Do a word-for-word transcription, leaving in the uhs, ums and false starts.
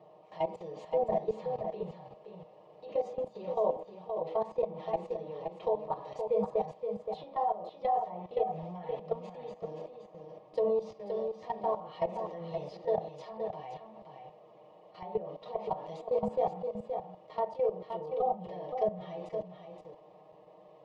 孩子住了一场病，一个星期后，我发现孩子有脱发的现象。去到药材店买东西时，中医师看到孩子的脸色苍白，还有脱发的现象，他就主动的跟孩子